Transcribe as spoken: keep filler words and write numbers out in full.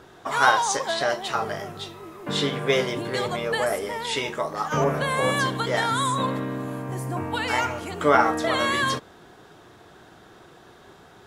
her six-share challenge, she really blew me away, and she got that all-important yes. And go out to one of these